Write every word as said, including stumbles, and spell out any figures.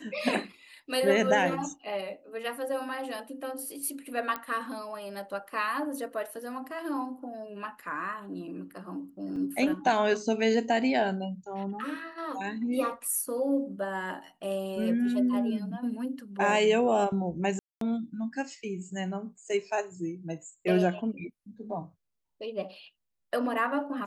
Mas eu vou já, Verdade. é, eu vou já fazer uma janta. Então, se, se tiver macarrão aí na tua casa, já pode fazer um macarrão com uma carne, macarrão com frango. Então, eu sou vegetariana, então não Ah, carne. yakisoba é, vegetariano Hum, é muito bom. ai, eu amo, mas eu nun- nunca fiz, né? Não sei fazer, mas eu já É, comi. Muito bom. pois é. Eu morava com o